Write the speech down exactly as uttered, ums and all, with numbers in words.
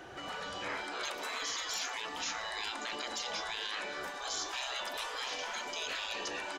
There's a structure of the cathedral was built in nineteen ninety-eight.